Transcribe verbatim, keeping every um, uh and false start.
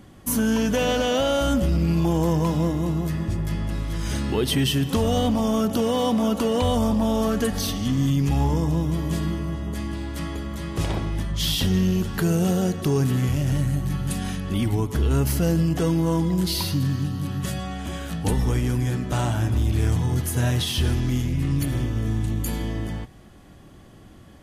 似的冷漠，我却是多么多么多么的寂寞。时隔多年，你我各分东西，我会永远把你留在生命里。